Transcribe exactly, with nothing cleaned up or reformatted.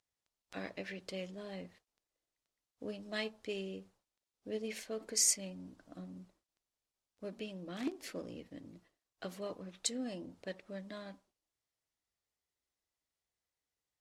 our everyday life, we might be really focusing on, we're being mindful even of what we're doing, but we're not